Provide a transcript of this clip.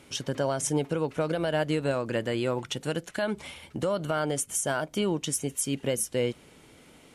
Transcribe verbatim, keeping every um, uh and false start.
Slušate talasanje prvog programa Radio Beograda i ovog četvrtka do dvanaest sati učesnici predstoje